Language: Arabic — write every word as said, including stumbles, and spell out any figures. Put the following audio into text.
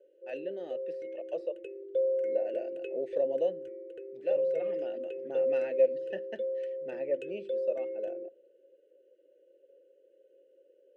قال لنا قصة رقاصة. لا لا لا وفي رمضان. وفي لا بصراحة رمضان. ما ما ما, ما عجبني ما عجبنيش بصراحة. لا لا